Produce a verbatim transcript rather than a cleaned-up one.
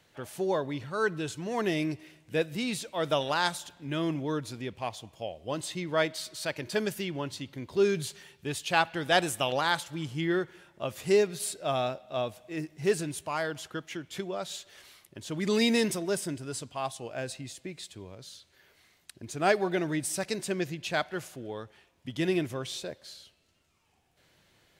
Chapter four, we heard this morning that these are the last known words of the Apostle Paul. Once he writes Second Timothy, once he concludes this chapter, that is the last we hear of his, uh, of his inspired scripture to us. And so we lean in to listen to this apostle as he speaks to us. And tonight we're going to read Second Timothy chapter four, beginning in verse six.